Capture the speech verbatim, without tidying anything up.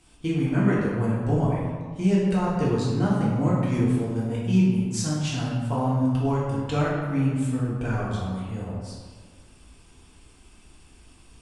He remembered that when a boy, he had thought there was nothing more beautiful than the evening sunshine falling athwart the dark green fir boughs on the hills.